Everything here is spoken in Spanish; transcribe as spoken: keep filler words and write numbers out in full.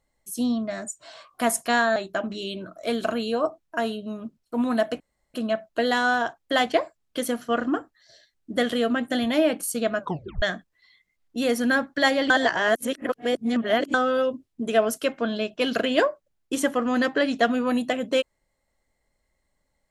piscinas, cascada y también el río. Hay mm, como una pe- pequeña pla- playa que se forma del río Magdalena y se llama Comunidad. Y es una playa la digamos que ponle que el río y se forma una playita muy bonita de